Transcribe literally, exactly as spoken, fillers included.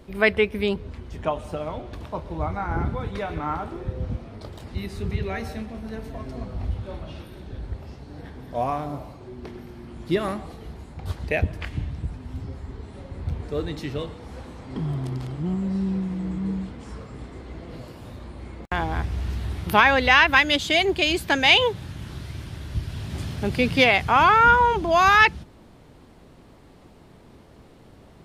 O que vai ter que vir? De calção, pra pular na água, ir a nado e subir lá em cima pra fazer a foto lá. Ó, aqui ó, teto, todo em tijolo. Ah, vai olhar, vai mexer no que é isso também? O que que é? Ó, um bote.